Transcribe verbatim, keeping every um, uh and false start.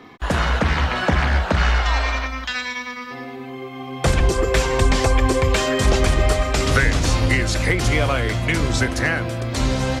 This is K T L A News at ten.